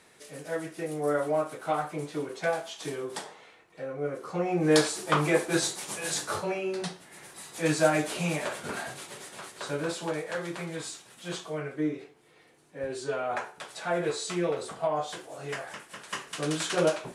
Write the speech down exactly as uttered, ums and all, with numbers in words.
and everything where I want the caulking to attach to. And I'm going to clean this and get this as clean as I can. So this way everything is just going to be as uh, tight a seal as possible here. So I'm just going to